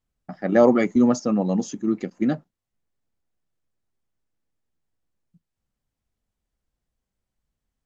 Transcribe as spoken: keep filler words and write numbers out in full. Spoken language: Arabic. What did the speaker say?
اخليها ربع كيلو مثلا ولا نص كيلو يكفينا؟